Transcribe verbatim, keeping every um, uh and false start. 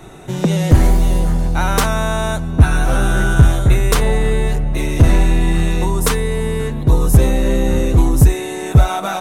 Yeah, yeah. Ah, ah, eh, eh. Ose, ose, ose, baba.